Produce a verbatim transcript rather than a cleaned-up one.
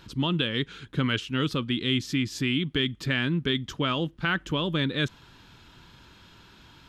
It's Monday. Commissioners of the A C C, Big Ten, Big twelve, Pac twelve, and S